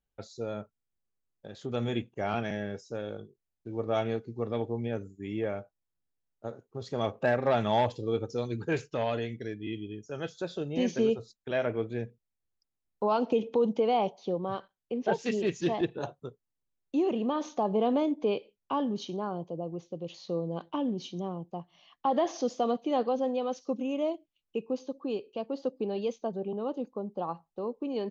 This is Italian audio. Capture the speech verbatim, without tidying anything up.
eh, sudamericane, se- che guardavo, mia- che guardavo con mia zia, eh, come si chiama? Terra Nostra, dove facevano di quelle storie incredibili. Se non è successo Sì, niente, questa sì, sclera così. o anche il Ponte Vecchio, ma Ah, sì, sì, infatti, sì, cioè, esatto. io rimasta veramente allucinata da questa persona, allucinata. Adesso stamattina cosa andiamo a scoprire? Che questo qui, che a questo qui non gli è stato rinnovato il contratto, quindi non